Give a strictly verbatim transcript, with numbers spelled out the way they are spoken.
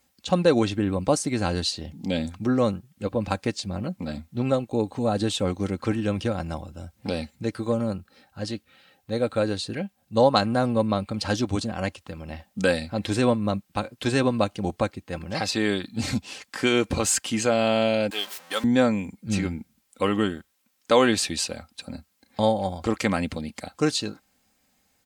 천백오십일 번 버스기사 아저씨. 네. 물론 몇 번 봤겠지만은 네. 눈 감고 그 아저씨 얼굴을 그리려면 기억 안 나거든. 네. 근데 그거는 아직 내가 그 아저씨를 너 만난 것만큼 자주 보진 않았기 때문에 네. 한 두세 번만 두세 번밖에 못 봤기 때문에 사실 그 버스 기사들 몇 명 지금 음. 얼굴 떠올릴 수 있어요. 저는. 어, 어. 그렇게 많이 보니까. 그렇지.